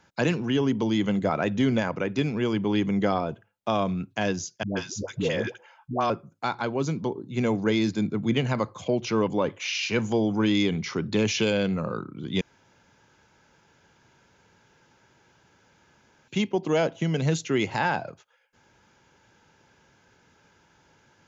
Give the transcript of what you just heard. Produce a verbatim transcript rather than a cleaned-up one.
I didn't really believe in God. I do now, but I didn't really believe in God um, as as a kid. Uh, I, I wasn't, you know, raised in. We didn't have a culture of like chivalry and tradition, or you know, people throughout human history have.